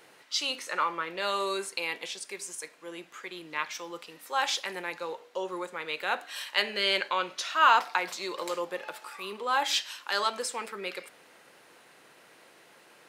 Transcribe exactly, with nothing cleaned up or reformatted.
cheeks and on my nose, and it just gives this like really pretty natural looking flush. And then I go over with my makeup, and then on top I do a little bit of cream blush. I love this one from Makeup